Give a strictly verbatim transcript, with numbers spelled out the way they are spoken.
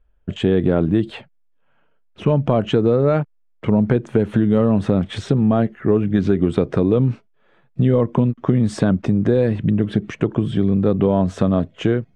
parçaya geldik. Son parçada da trompet ve flügelhorn sanatçısı Mike Rodriguez'e göz atalım. New York'un Queens semtinde bin dokuz yüz yetmiş dokuz yılında doğan sanatçı,